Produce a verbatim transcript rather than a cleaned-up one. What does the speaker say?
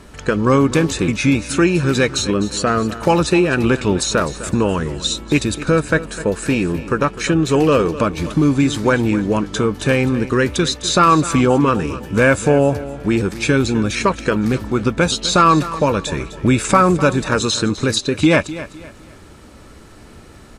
Rode N T G three has excellent sound quality and little self-noise. It is perfect for field productions or low-budget movies when you want to obtain the greatest sound for your money. Therefore, we have chosen the Shotgun mic with the best sound quality. We found that it has a simplistic yet